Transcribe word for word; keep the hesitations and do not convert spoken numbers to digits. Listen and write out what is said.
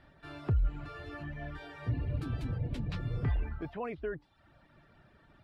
The twenty thirteen